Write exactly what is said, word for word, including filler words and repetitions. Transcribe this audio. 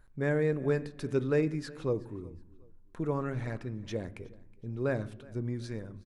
Marian went to the ladies' cloakroom, put on her hat and jacket, and left the museum.